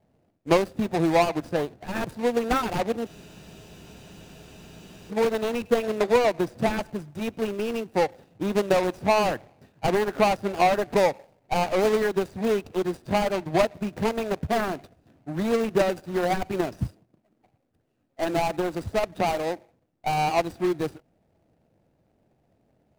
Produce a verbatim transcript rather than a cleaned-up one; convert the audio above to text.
Most people who are would say, absolutely not. I wouldn't. More than anything in the world, this task is deeply meaningful, even though it's hard. I ran across an article uh, earlier this week. It is titled, What Becoming a Parent Really Does to Your Happiness. And uh, there's a subtitle. Uh, I'll just read this.